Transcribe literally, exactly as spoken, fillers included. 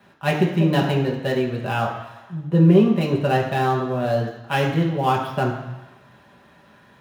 I could see nothing to study without. The main things that I found was I did watch some